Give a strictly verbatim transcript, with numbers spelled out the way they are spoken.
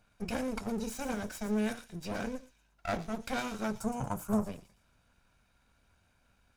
Gann grandit seul avec sa mère, Diane, à Boca Raton en Floride.